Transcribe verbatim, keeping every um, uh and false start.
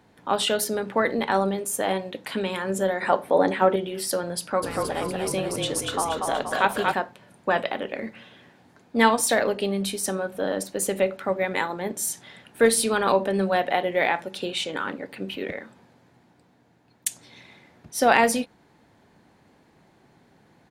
I'll show some important elements and commands that are helpful and how to do so in this program that I'm using, which is called the Coffee Cup Web Editor. Now we'll start looking into some of the specific program elements. First, you want to open the web editor application on your computer. So as you